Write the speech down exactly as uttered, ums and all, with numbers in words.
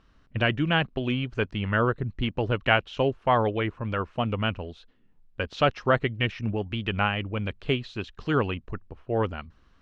and I do not believe that the American people have got so far away from their fundamentals that such recognition will be denied when the case is clearly put before them.